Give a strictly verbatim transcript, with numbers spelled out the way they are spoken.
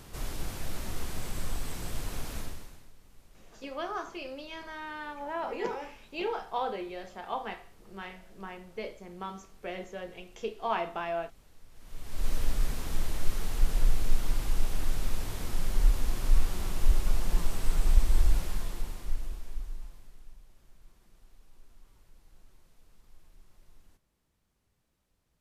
you won't want to speak with me one lah !walao! you know you know all the years right all my my my dad's and mum's present and cake all I buy one